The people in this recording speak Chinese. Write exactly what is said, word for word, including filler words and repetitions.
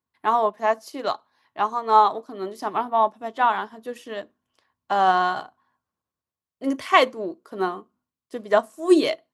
然后我陪他去了，然后呢，我可能就想让他帮我拍拍照，然后他就是，呃，那个态度可能就比较敷衍。